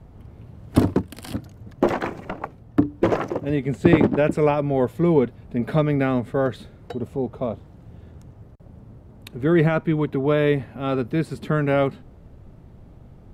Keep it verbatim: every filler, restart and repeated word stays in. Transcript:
And you can see that's a lot more fluid than coming down first with a full cut. Very happy with the way uh, that this has turned out.